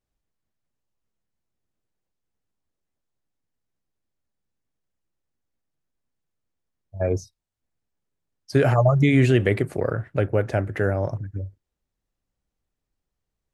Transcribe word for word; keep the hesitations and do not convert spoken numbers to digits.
Nice. So how long do you usually bake it for? Like what temperature? How long?